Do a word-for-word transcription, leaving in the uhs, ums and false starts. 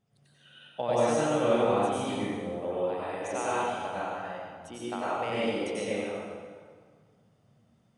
外甥女話知元湖路係沙田，但係唔知搭咩嘢車啊。